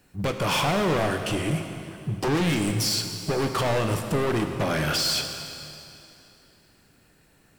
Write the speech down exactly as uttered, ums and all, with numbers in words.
But the hierarchy breeds what we call an authority bias.